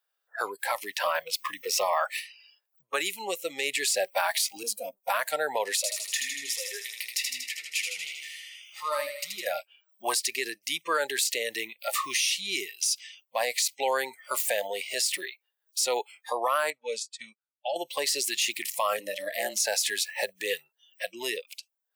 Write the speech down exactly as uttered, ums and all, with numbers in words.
her recovery time is pretty bizarre. But even with the major setbacks, Liz got back on her motorcycle two years later and continued her journey. Her idea was to get a deeper understanding of who she is by exploring her family history. So her ride was to all the places that she could find that her ancestors had been, had lived.